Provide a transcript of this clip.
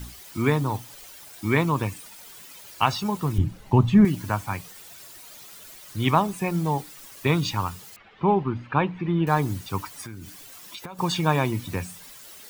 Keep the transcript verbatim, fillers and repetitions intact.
上野、上野です。足元にご注意ください。にばん線の電車は東武スカイツリーライン直通北越谷行きです。